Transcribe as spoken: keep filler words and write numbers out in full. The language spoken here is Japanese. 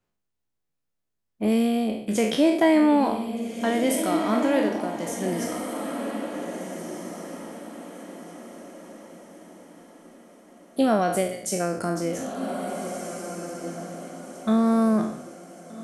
えー、じゃあ携帯も、あれですか、アンドロイドとかってするんですか？今は全然違う感じですか？あー